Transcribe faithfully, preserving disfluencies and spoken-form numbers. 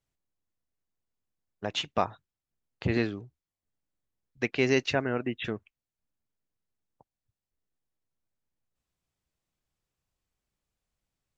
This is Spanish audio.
La chipa. ¿Qué es eso? ¿De qué es hecha, mejor dicho?